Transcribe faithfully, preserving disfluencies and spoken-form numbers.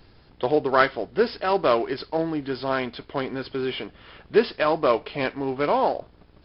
to hold the rifle. This elbow is only designed to point in this position. This elbow can't move at all.